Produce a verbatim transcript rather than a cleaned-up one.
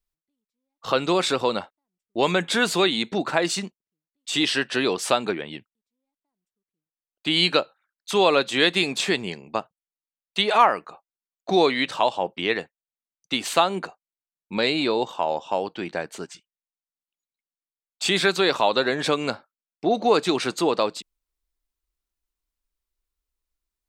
很多时候呢，我们之所以不开心，其实只有三个原因。第一个，做了决定却拧巴；第二个，过于讨好别人；第三个，没有好好对待自己。其实最好的人生呢，不过就是做到